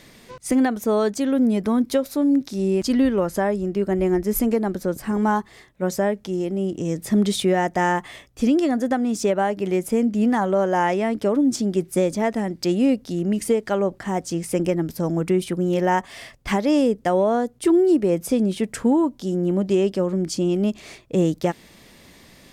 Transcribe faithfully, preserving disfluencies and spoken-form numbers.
Singapore Jilu Nidon Joksum Ki Jilu Losar Indu Ganang Singapore Changma Losar Ki ni Chumjushuada Tiringi Ganzamni Sheba Gilisen Dina Lola Yang Gyorum Chingi Zechatan Jeyuki Mixe Galop Kaji Singapore Modu Shungila Tare Dawa Jungi Be Tseni Shu Chu Ki Nimude Gyorum Chini E